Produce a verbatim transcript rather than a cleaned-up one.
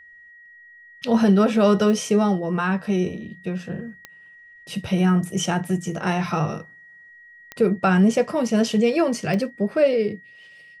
我很多时候都希望我妈可以就是去培养一下自己的爱好，就把那些空闲的时间用起来，就不会